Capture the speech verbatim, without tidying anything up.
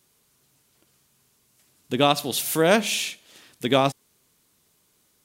The gospel's fresh. The gospel